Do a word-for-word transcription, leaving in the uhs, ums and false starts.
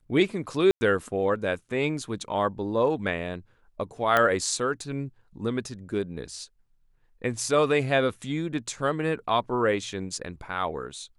We conclude, therefore, that things which are below man acquire a certain limited goodness, and so they have a few determinate operations and powers.